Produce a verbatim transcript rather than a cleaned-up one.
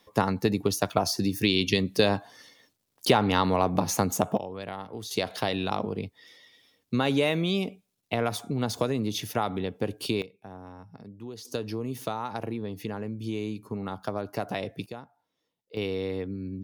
tante di questa classe di free agent, chiamiamola abbastanza povera, ossia Kyle Lowry. Miami è la, una squadra indecifrabile perché uh, due stagioni fa arriva in finale N B A con una cavalcata epica e um,